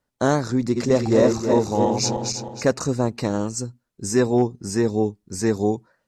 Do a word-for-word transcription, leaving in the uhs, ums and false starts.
un rue des Clairières Orange, quatre-vingt-quinze, zéro zéro zéro